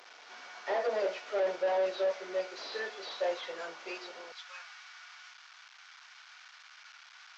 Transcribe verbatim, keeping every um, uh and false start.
Avalanche-prone valleys often make a surface station unfeasible as well.